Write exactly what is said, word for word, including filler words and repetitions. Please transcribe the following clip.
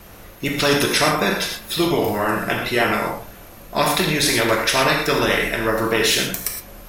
He played the trumpet, flugelhorn, and piano, often using electronic delay and reverbation.